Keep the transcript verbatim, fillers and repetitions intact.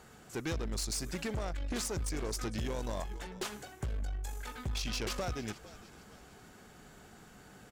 stebėdami susitikimą iš San Siro stadiono šį šeštadienį.